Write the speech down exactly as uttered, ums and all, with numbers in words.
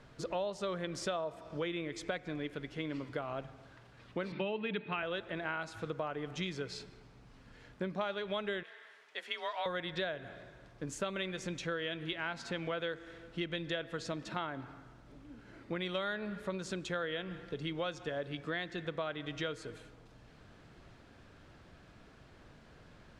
was also himself waiting expectantly for the kingdom of God, went boldly to Pilate and asked for the body of Jesus. Then Pilate wondered if he were already dead. And summoning the centurion, he asked him whether he had been dead for some time. When he learned from the centurion that he was dead, he granted the body to Joseph.